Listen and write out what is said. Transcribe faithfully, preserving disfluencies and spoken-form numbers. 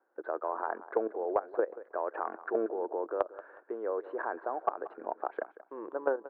则高喊中国万岁，高唱中国国歌，并有稀罕脏话的情况发生。嗯，那么